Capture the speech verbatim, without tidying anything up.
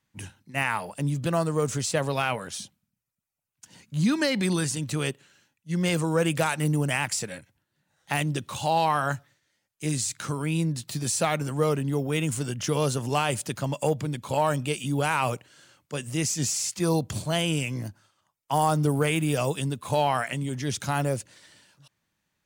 now, and you've been on the road for several hours, you may be listening to it. You may have already gotten into an accident, and the car is careened to the side of the road, and you're waiting for the jaws of life to come open the car and get you out. But this is still playing on the radio in the car, and you're just kind of